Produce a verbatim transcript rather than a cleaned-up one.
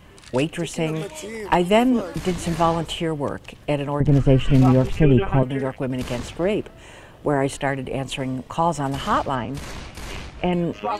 waitressing. I then did some volunteer work at an organization in New York City called New York Women Against Rape, where I started answering calls on the hotline. And